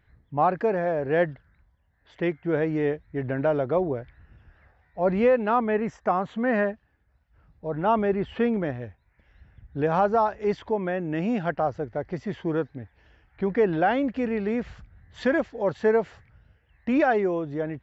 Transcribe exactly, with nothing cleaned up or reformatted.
marker है red stake जो है, ये ये डंडा लगा हुआ है और ये ना मेरी स्टांस में है और ना मेरी स्विंग में है, लिहाजा इसको मैं नहीं हटा सकता किसी सूरत में, क्योंकि लाइन की रिलीफ सिर्फ़ और सिर्फ टी आई ओज़ यानी